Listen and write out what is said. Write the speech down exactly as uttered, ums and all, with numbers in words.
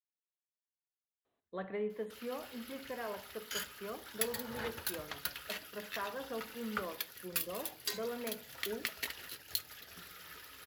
L'acreditació implicarà l'acceptació de les obligacions expressades al punt dos punt dos de l'annex u.